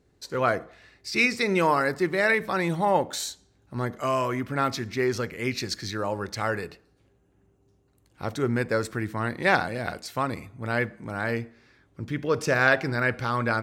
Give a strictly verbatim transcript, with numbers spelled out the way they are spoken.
They're like, si, senor, it's a very funny hoax. I'm like, oh, you pronounce your J's like H's because you're all retarded. I have to admit that was pretty funny. Yeah, yeah, it's funny. When I when I when people attack and then I pound on